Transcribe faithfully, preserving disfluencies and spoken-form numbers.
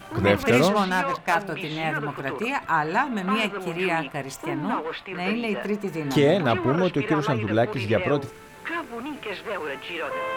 Χωρίς μονάδες κάτω τη Νέα Δημοκρατία, αλλά με μια κυρία Καριστιανού να είναι η τρίτη δύναμη. Και να πούμε ότι ο κύριος Ανδρουλάκης για πρώτη